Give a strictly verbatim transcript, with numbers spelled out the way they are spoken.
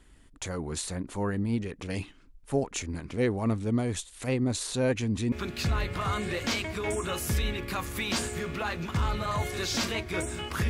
Joe was sent for immediately. Fortunately, one of the most famous surgeons in Kneipe an der Ecke oder Szene-Café. Wir bleiben alle auf der Strecke.